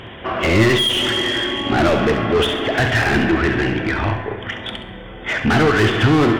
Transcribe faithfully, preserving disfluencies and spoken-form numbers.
عشق مرا به وسعت اندوه زندگی ها برد، مرا رساند